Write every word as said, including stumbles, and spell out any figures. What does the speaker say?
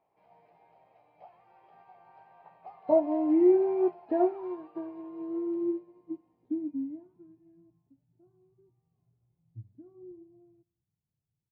Oh, you don't.